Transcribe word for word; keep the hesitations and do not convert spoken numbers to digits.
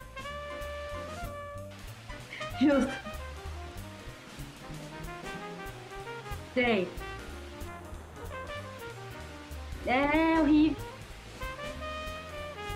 Giusto. Sei. É horrível.